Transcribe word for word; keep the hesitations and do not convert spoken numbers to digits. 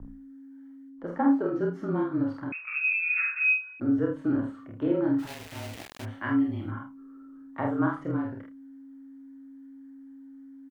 Das kannst du im Sitzen machen, das kannst du im Sitzen ist gegebenenfalls etwas angenehmer. Also mach's dir mal